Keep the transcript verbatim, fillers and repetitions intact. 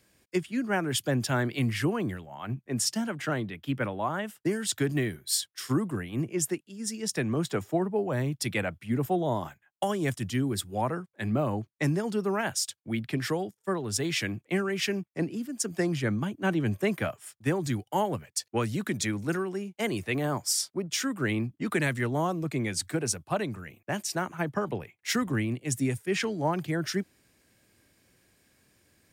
If you'd rather spend time enjoying your lawn instead of trying to keep it alive, there's good news. TruGreen is the easiest and most affordable way to get a beautiful lawn. All you have to do is water and mow, and they'll do the rest. Weed control, fertilization, aeration, and even some things you might not even think of. They'll do all of it, while you can do literally anything else. With TruGreen, you can have your lawn looking as good as a putting green. That's not hyperbole. TruGreen is the official lawn care treatment.